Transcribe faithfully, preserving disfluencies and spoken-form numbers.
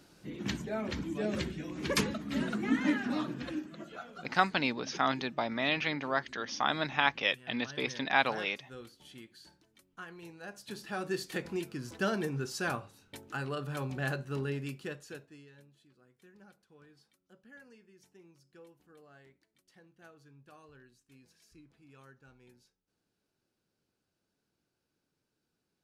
The company was founded by managing director Simon Hackett and is based in Adelaide. Those cheeks. I mean, that's just how this technique is done in the South. I love how mad the lady gets at the end. She's like, they're not toys. Apparently these things go for like ten thousand dollars, these C P R dummies.